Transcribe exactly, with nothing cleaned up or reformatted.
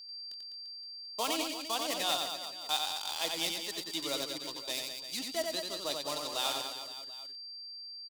Funny, funny enough, I, I'd be interested to see what other people think. You said this was like one of the loudest